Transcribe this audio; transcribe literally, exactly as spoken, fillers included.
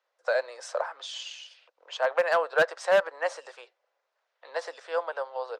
يعني الصراحه مش مش عاجباني قوي دلوقتي بسبب الناس اللي فيه الناس اللي فيه هم اللي مبوظين.